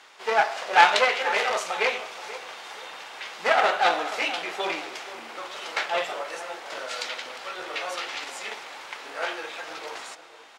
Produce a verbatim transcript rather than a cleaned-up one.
بتاع العمليه كده بقينا بصمجيه. نقرا الاول think before you do. دكتور اسمك كل ما النظر بيزيد بنقلل الحجم الرأس.